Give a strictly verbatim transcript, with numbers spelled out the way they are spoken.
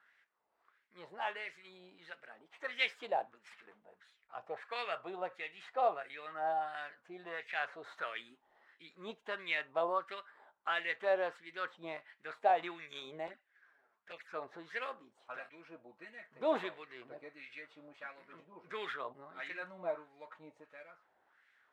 nie znaleźli i zabrali. czterdzieści lat był sklep babski. A to szkoła była kiedyś szkoła i ona tyle czasu stoi. I nikt tam nie dbał o to, ale teraz widocznie dostali unijne, to chcą coś zrobić. Ale tak. Duży budynek? Duży szkoły. Budynek. To kiedyś dzieci musiało być dużo. Dużo. No. A ile numerów w Łoknicy teraz?